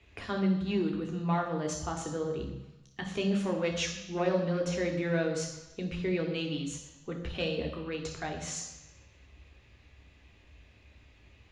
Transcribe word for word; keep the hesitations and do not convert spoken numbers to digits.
come imbued with marvelous possibility, a thing for which royal military bureaus, imperial navies would pay a great price.